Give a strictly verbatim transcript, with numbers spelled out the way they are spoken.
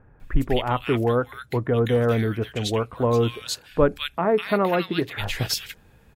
people, people after work will go there and they're just in work clothes. But I kind of like to get dressed up.